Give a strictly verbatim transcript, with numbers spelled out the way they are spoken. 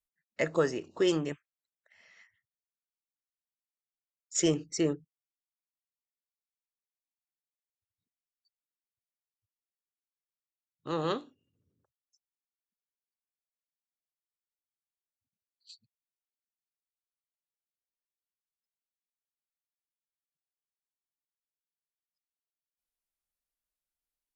È così, quindi sì, sì, mhm,